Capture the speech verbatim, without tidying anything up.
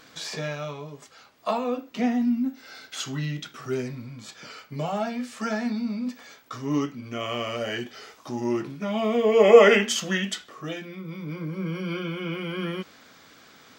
Self again, sweet prince, my friend. Good night, good night, sweet prince.